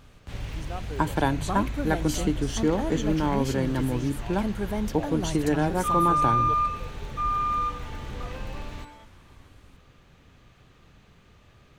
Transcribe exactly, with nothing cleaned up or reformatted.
A França, la Constitució és una obra inamovible o considerada com a tal.